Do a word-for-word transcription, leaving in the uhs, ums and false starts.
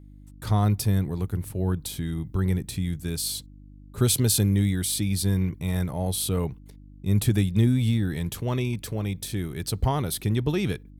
content. We're looking forward to bringing it to you this Christmas and New Year season, and also into the new year in twenty twenty-two. It's upon us. Can you believe it?